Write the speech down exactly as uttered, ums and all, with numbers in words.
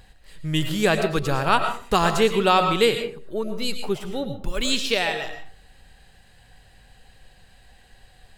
मिगी अज्ज बजारा ताजे गुलाब मिले। उं'दी खुशबू बड़ी शैल ऐ।